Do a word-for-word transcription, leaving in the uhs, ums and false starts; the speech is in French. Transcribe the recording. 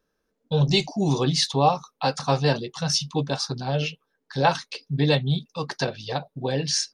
On découvre l'histoire à travers les principaux personnages Clark, Bellamy, Octavia, Wells